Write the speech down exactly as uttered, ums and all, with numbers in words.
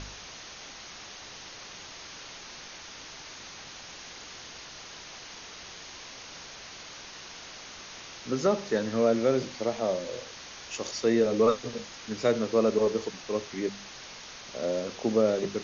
بالظبط، يعني هو الفاريز بصراحة شخصية، الواد من ساعة ما اتولد وهو بياخد بطولات كبيرة. آه، كوبا